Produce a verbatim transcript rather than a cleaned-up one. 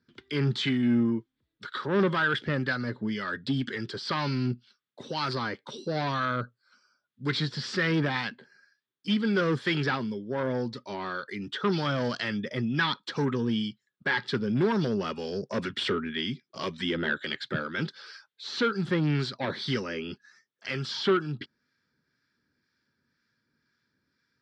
into the coronavirus pandemic. We are deep into some quasi-quar, which is to say that even though things out in the world are in turmoil and and not totally back to the normal level of absurdity of the American experiment, certain things are healing and certain people